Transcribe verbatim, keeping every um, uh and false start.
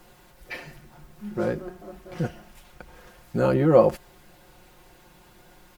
right? Now you're all